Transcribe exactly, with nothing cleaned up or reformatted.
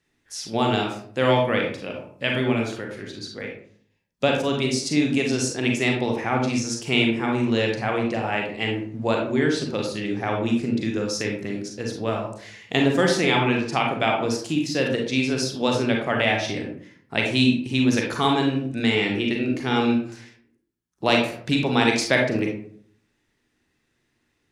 It's one of. They're all great, though. Every one of the scriptures is great. But Philippians two gives us an example of how Jesus came, how he lived, how he died, and what we're supposed to do, how we can do those same things as well. And the first thing I wanted to talk about was Keith said that Jesus wasn't a Kardashian. Like he, he was a common man. He didn't come like people might expect him to